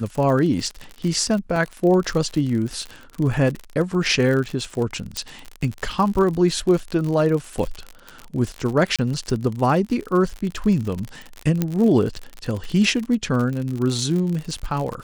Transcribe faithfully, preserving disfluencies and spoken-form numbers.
the Far East, he sent back four trusty youths who had ever shared his fortunes, incomparably swift and light of foot, with directions to divide the earth between them and rule it till he should return and resume his power.